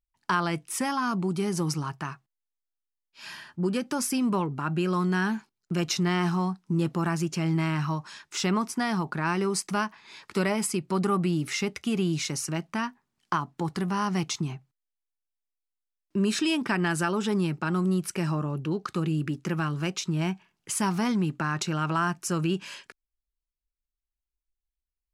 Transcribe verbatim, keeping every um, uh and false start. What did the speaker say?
ale celá bude zo zlata. Bude to symbol Babylona, večného, neporaziteľného, všemocného kráľovstva, ktoré si podrobí všetky ríše sveta a potrvá večne. Myšlienka na založenie panovníckeho rodu, ktorý by trval večne, sa veľmi páčila vládcovi,